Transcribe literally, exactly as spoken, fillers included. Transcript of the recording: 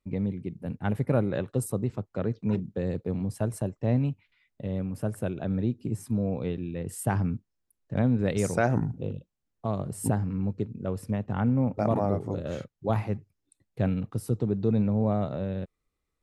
جميل جدا. على فكرة ال- القصة دي فكرتني ب- بمسلسل تاني، آه، مسلسل أمريكي اسمه ال- السهم. تمام، ذا ايرو. السهم. اه آه، السهم، ممكن لو سمعت عنه لا، ما برضو. آه، اعرفوش. واحد كان قصته بتدور ان هو